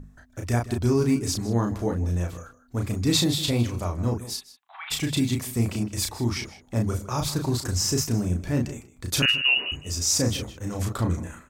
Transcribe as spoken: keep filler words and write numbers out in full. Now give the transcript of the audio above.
Adaptability is more important than ever. When conditions change without notice, strategic thinking is crucial. And with obstacles consistently impending, determination is essential in overcoming them.